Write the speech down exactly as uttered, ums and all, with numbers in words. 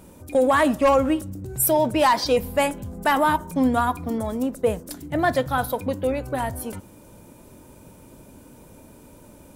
kò wá yọrí so bí a ṣe fẹ́ bá wa kùnà kùnà níbẹ̀ ẹ má jẹ́ ká sọ pé torí pé a ti